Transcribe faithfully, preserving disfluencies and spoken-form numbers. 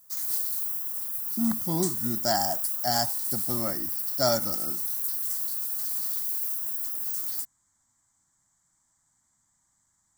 Who told you that? Asked the boy, startled.